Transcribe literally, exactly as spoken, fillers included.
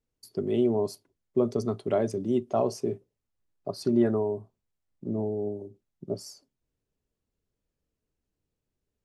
também, umas plantas naturais ali e tal, você auxilia no, no, nas-